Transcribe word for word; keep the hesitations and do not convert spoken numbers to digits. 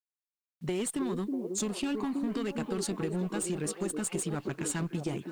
De este modo, surgió el conjunto de catorce preguntas y respuestas que Siva Prakasam Pillai